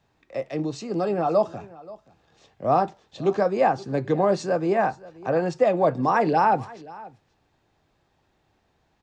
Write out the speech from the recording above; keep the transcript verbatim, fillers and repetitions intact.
And we'll see them, not even aloha. Right? So look over here. So the Gemara says over here, I don't understand what? My love.